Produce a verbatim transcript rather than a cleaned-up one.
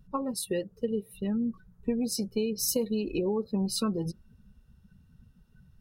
Par la suite, téléfilms, publicités, séries et autres émissions de